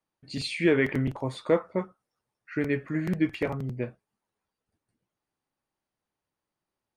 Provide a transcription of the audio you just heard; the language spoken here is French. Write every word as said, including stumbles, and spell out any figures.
Le tissu avec le microscope, je n'ai plus vu de pyramide.